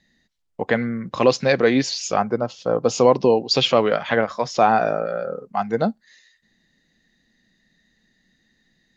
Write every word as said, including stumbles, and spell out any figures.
وكان خلاص نائب رئيس عندنا في، بس برضه مستشفى حاجه خاصه ع- عندنا.